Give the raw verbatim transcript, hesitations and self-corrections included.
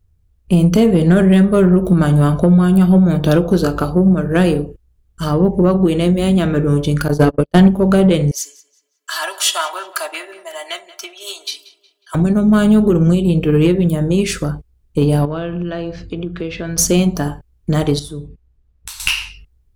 Entebe n'orurembo orurikumanywa nk'omwanya ahu omuntu arikuza akahuumurirayo ahabw'okuba gwine emyanya mirungi nka za botanical gardens aharikushangwa ebika by'ebimera n'emiti byingi hamwe n'omwanya ogurimu irindiro ry'ebinyamaishwa erya Wildlife Education Center nari Zoo.